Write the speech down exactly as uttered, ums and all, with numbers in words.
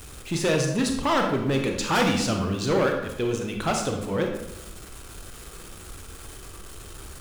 She says, this park would make a tidy summer resort if there was any custom for it.